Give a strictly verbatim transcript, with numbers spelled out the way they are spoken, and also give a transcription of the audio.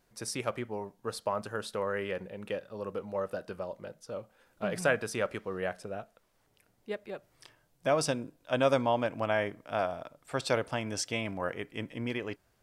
to see how people respond to her story and, and get a little bit more of that development. So uh, mm-hmm. excited to see how people react to that. Yep, yep. That was an, another moment when I uh, first started playing this game where it, it immediately